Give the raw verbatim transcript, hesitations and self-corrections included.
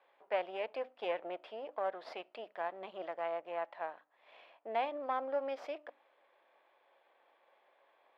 Palliative care में थी और उसे टीका नहीं लगाया गया था। नए मामलों में से